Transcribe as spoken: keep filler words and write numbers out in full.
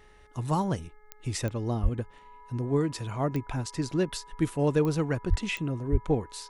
"A volley," he said aloud, and the words had hardly passed his lips before there was a repetition of the reports.